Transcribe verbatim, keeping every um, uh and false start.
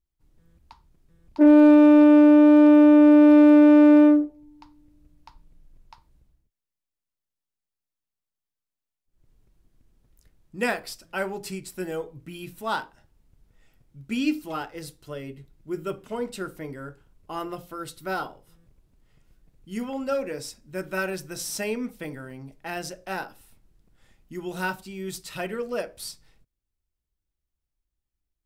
Next, I will teach the note B flat. B flat is played with the pointer finger on the first valve. You will notice that that is the same fingering as F. You will have to use tighter lips